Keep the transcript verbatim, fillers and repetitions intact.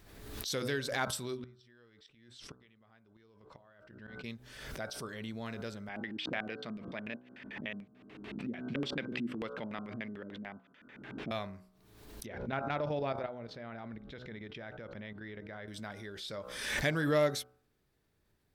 So there's absolutely zero excuse for getting behind the wheel of a car after drinking. That's for anyone. It doesn't matter your status on the planet. And yeah, no sympathy for what's going on with Henry right now. Um, yeah, not not a whole lot that I want to say on it. I'm just going to get jacked up and angry at a guy who's not here. So Henry Ruggs,